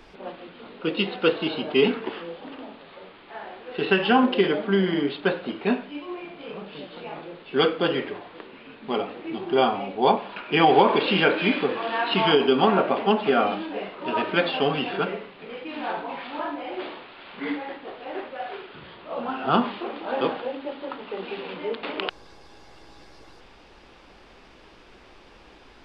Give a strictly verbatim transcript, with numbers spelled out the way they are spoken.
Petite spasticité. C'est cette jambe qui est le plus spastique. Hein? L'autre pas du tout. Voilà. Donc là on voit. Et on voit que si j'appuie, si je demande, là par contre, il y a, les réflexes sont vifs. Hein? Voilà. Stop.